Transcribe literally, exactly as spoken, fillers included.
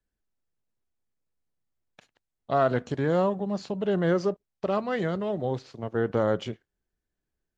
Olha, queria alguma sobremesa para amanhã no almoço, na verdade.